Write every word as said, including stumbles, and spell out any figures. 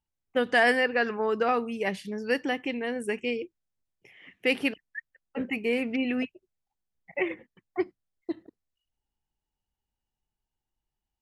طب تعالى نرجع لموضوع وي عشان اثبت لك ان انا ذكية. فاكر كنت جايب لي الوي؟